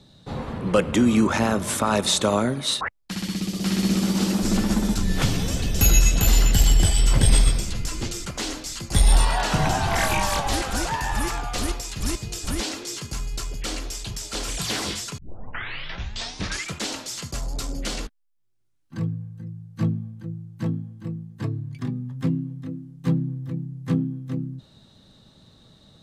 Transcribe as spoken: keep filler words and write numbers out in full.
But do you have five stars?